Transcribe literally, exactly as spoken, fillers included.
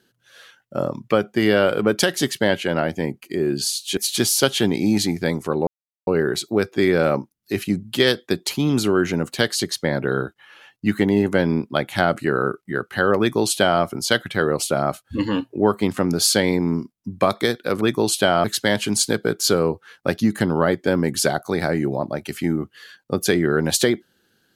Um, but the uh, but text expansion, I think, is just, just such an easy thing for lawyers. With the um, if you get the Teams version of Text Expander, you can even like have your your paralegal staff and secretarial staff mm-hmm. working from the same bucket of legal staff expansion snippet. So like you can write them exactly how you want. Like if you, let's say you're an estate